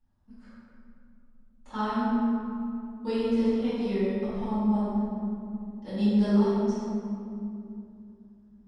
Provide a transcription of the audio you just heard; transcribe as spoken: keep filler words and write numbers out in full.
Time weighted heavier upon one than in the light.